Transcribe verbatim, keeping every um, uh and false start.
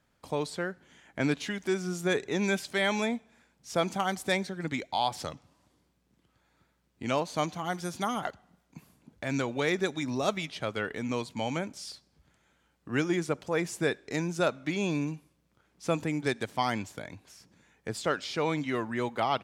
closer. And the truth is, is that in this family, sometimes things are going to be awesome. You know, sometimes it's not. And the way that we love each other in those moments really is a place that ends up being something that defines things. It starts showing you a real God